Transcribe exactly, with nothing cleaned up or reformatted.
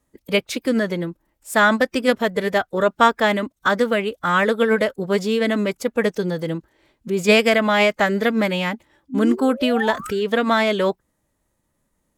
രക്ഷിക്കുന്നതിനും സാമ്പത്തിക ഭദ്രത ഉറപ്പാക്കാനും അതുവഴി ആളുകളുടെ ഉപജീവനം മെച്ചപ്പെടുത്തുന്നതിനും വിജയകരമായ തന്ത്രം മെനയാൻ മുൻകൂട്ടിയുള്ള തീവ്രമായ ലോക്